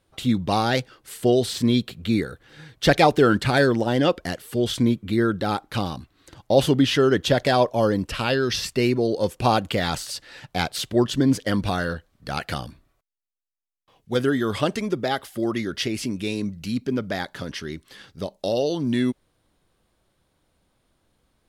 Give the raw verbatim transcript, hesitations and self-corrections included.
to you by Full Sneak Gear. Check out their entire lineup at full sneak gear dot com. Also be sure to check out our entire stable of podcasts at sportsmans empire dot com. Whether you're hunting the back forty or chasing game deep in the backcountry, the all-new